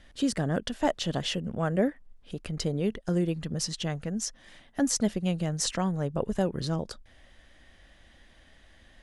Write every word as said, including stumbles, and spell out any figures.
"She's gone out to fetch it, I shouldn't wonder," he continued, alluding to Missus Jenkins, and sniffing again strongly, but without result.